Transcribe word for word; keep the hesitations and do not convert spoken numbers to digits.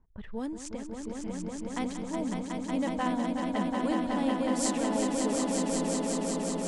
But one step and home, and in a bound, and will play his stride.